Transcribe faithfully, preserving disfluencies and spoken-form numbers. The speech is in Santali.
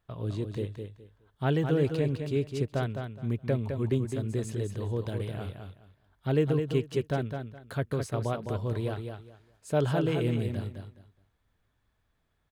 ᱚᱡᱮᱛᱮ ᱟᱞᱮ ᱫᱚ ᱮᱠᱮᱱ ᱠᱮᱠ ᱪᱮᱛᱟᱱ ᱢᱤᱫᱴᱟᱝ ᱦᱩᱰᱤᱧ ᱥᱟᱸᱫᱮᱥ ᱞᱮ ᱫᱚᱦᱚ ᱫᱟᱲᱮᱭᱟᱜᱼᱟ ᱾ ᱟᱞᱮ ᱫᱚ ᱠᱮᱠ ᱪᱮᱛᱟᱱ ᱠᱷᱟᱴᱚ ᱥᱟᱵᱟᱫ ᱫᱚᱦᱚ ᱨᱮᱭᱟᱜ ᱥᱟᱞᱦᱟ ᱞᱮ ᱮᱢ ᱮᱫᱟ ᱾